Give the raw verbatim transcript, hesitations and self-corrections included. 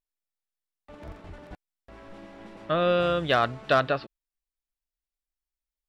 Ähm, ja, da das